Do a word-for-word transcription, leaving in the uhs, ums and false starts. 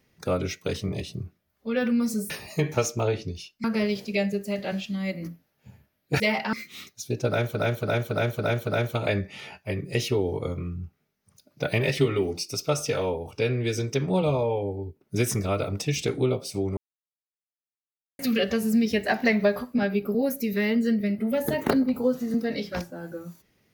gerade sprechen, Echen. Oder du musst es... Das mache ich nicht. Ärgerlich die ganze Zeit anschneiden. Sehr es wird dann einfach, einfach, einfach, einfach, einfach, einfach ein, ein Echo, ähm, ein Echolot. Das passt ja auch, denn wir sind im Urlaub. Wir sitzen gerade am Tisch der Urlaubswohnung. Du, dass es mich jetzt ablenkt, weil guck mal, wie groß die Wellen sind, wenn du was sagst und wie groß die sind, wenn ich was sage.